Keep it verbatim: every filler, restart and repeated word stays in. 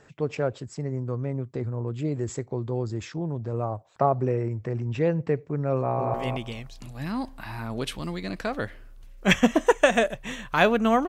și tot ceea ce ține din domeniul tehnologiei de secol douăzeci și unu, de la table inteligente până la indie games. Well, uh, which one are we going to cover? I would norm